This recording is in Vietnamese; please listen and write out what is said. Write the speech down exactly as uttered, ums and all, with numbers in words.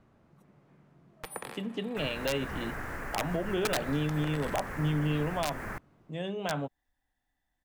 chín mươi chín ngàn đi thì tổng bốn đứa là nhiêu nhiêu mà bóc nhiêu nhiêu đúng không? Nhưng mà một